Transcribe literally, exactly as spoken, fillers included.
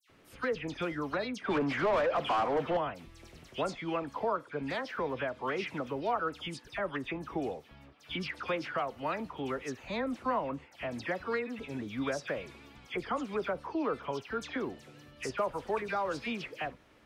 Fridge until you're ready to enjoy a bottle of wine. Once you uncork, the natural evaporation of the water keeps everything cool. Each Clay Trout wine cooler is hand-thrown and decorated in the U S A. It comes with a cooler coaster, too. They sell for forty dollars each at